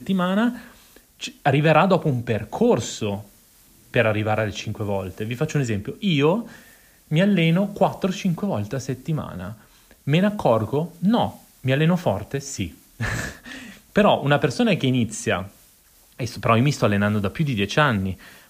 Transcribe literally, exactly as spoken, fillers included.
settimana arriverà dopo un percorso per arrivare alle cinque volte. Vi faccio un esempio. Io mi alleno quattro cinque volte a settimana. Me ne accorgo? No. Mi alleno forte? Sì. Però una persona che inizia, e però io mi sto allenando da più di dieci anni,